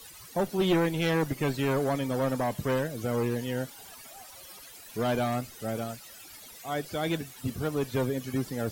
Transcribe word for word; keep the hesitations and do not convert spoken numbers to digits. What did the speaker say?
Hopefully you're in here because you're wanting to learn about prayer. Is that why you're in here? Right on, right on. All right, so I get the privilege of introducing our